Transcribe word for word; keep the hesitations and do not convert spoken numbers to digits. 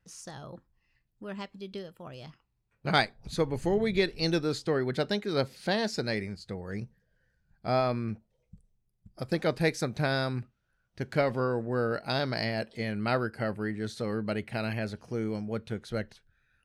So we're happy to do it for you. All right. So before we get into this story, which I think is a fascinating story, um, I think I'll take some time to cover where I'm at in my recovery, just so everybody kind of has a clue on what to expect